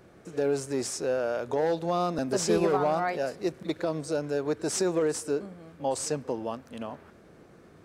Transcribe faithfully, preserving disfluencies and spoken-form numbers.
There is this uh, gold one and the, the silver one. one. Right. Yeah, it becomes, and the, with the silver it's the mm-hmm. most simple one, you know.